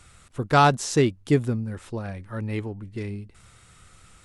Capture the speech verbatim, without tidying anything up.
For God's sake, give them their flag, our naval brigade.